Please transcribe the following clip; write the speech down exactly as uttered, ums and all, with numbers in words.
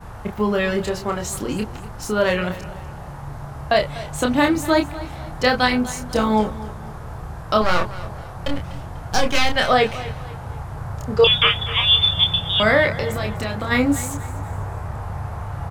Like, will literally just want to sleep so that I don't have to. But sometimes, like, deadlines don't allow. And again, like, going more is like deadlines